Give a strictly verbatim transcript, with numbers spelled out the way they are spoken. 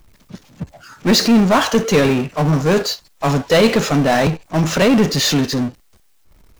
Miskien wachtet Tilly op in wurd of in teken fan dy om frede te sluten.